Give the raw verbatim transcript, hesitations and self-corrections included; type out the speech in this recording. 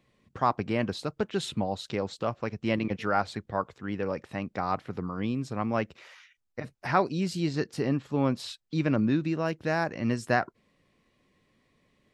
propaganda stuff, but just small scale stuff. Like at the ending of Jurassic Park three, they're like, thank God for the Marines. And I'm like, if, how easy is it to influence even a movie like that? And is that